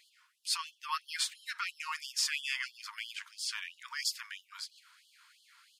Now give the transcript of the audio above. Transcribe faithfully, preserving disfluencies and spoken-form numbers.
So, the, you're speaking about, you know, San Diego was a magical city, at least to me. It was,